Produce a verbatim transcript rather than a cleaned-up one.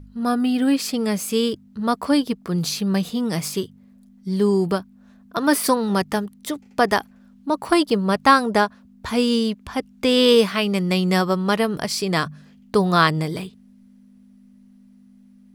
ꯃꯃꯤꯔꯣꯏꯁꯤꯡ ꯑꯁꯤ ꯃꯈꯣꯏꯒꯤ ꯄꯨꯟꯁꯤ ꯃꯍꯤꯡ ꯑꯁꯤ ꯂꯨꯕ ꯑꯃꯁꯨꯡ ꯃꯇꯝ ꯆꯨꯞꯄꯗ ꯃꯈꯣꯏꯒꯤ ꯃꯇꯥꯡꯗ ꯐꯩ ꯐꯠꯇꯦ ꯍꯥꯏꯅ ꯅꯩꯅꯕ ꯃꯔꯝ ꯑꯁꯤꯅ ꯇꯣꯉꯥꯟꯅ ꯂꯩ꯫